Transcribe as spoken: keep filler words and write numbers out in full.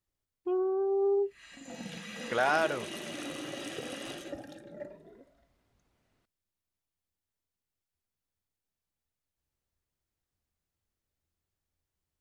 Mm, Claro.